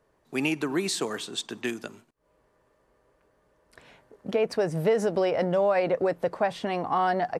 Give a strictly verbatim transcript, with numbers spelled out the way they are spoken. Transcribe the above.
We need the resources to do them. Gaetz was visibly annoyed with the questioning on